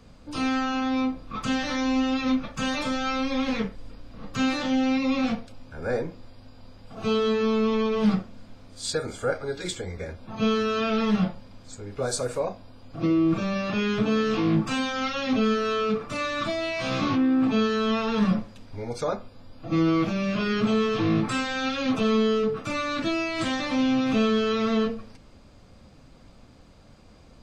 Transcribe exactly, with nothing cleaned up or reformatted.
And then seventh fret on the D string again. So we play it so far. One more time.